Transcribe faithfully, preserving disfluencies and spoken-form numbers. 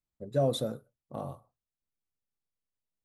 很较深啊。